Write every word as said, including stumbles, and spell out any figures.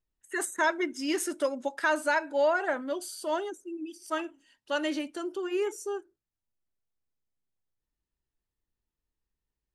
Você sabe disso, tô, vou casar agora. Meu sonho, assim, meu sonho. Planejei tanto isso.